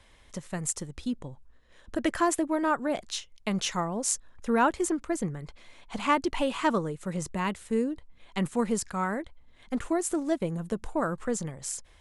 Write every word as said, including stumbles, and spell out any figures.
defense to the people, but because they were not rich, and Charles, throughout his imprisonment, had had to pay heavily for his bad food and for his guard and towards the living of the poorer prisoners.